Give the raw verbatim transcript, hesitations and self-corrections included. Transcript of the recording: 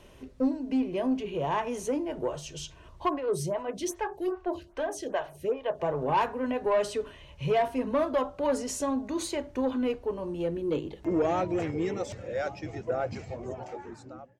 Um bilhão de reais em negócios. Romeu Zema destacou a importância da feira para o agronegócio, reafirmando a posição do setor na economia mineira. O agro em Minas é a atividade econômica do Estado.